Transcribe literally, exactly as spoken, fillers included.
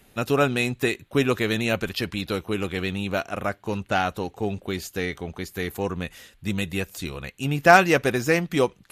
naturalmente quello che veniva percepito e quello che veniva raccontato con queste, con queste forme di mediazione. In Italia, per esempio,